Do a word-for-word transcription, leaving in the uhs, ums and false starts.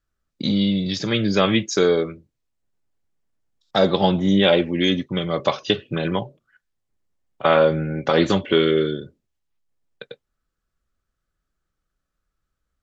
il, justement, il nous invite euh, à grandir, à évoluer, du coup même à partir finalement. Euh, par exemple, euh,